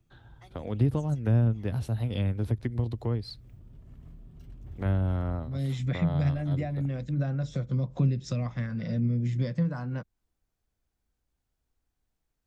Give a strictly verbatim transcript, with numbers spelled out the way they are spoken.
ف- ودي طبعا ده دي احسن حاجة يعني، ده تكتيك برضه كويس. ده مش ف بحب هالاند يعني انه يعتمد على نفسه اعتماد كلي بصراحة، يعني مش بيعتمد على